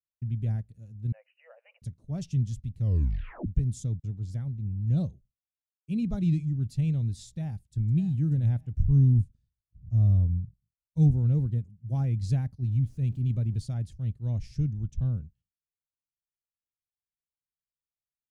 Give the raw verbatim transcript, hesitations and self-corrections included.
to be back uh, the next year. I think it's a question just because it's been so a resounding no. Anybody that you retain on the staff, to me, you're going to have to prove um, over and over again why exactly you think anybody besides Frank Ross should return.